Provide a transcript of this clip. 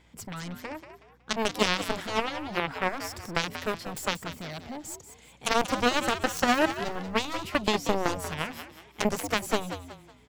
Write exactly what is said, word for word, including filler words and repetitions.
It's Mindful. I'm Nikki Eisenhower, your host, life coach and psychotherapist. And in today's episode, I'm reintroducing myself and discussing